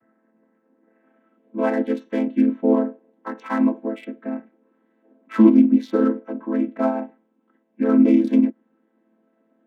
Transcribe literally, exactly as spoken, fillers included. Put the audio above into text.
Lord, I just thank you for our time of worship, God. Truly, we serve a great God. You're amazing.